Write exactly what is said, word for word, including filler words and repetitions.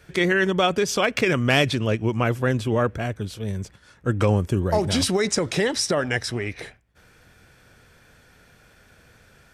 hearing about this, so I can't imagine like what my friends who are Packers fans are going through right oh, now. Oh, just wait till camp start next week.